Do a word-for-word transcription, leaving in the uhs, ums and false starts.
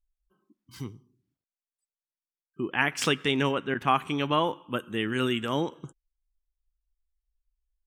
who acts like they know what they're talking about, but they really don't.